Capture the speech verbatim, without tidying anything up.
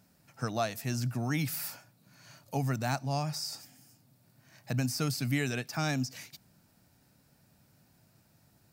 her life. His grief over that loss had been so severe that at times